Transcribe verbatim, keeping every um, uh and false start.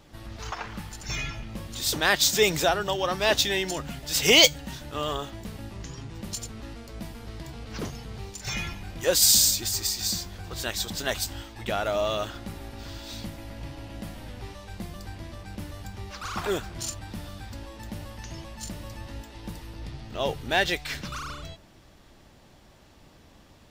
Just match things. I don't know what I'm matching anymore. Just hit! Uh, yes! Yes, yes, yes. What's next? What's next? We got, uh... uh. No, magic!